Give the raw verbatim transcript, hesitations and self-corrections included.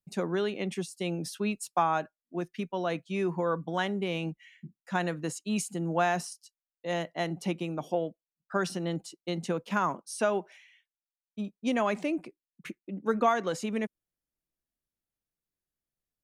to a really interesting sweet spot with people like you who are blending kind of this East and West and, and taking the whole person into, into account. So, you know, I think regardless, even if